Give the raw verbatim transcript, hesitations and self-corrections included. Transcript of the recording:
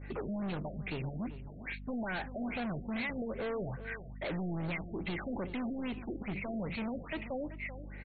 tự mua nhiều bọng kiểu mất. Nhưng mà ông Giang ở quán hát mua êu à? Tại vì nhà cụ thì không có tivi, cụ thì xong ở trên ốc hết thôi.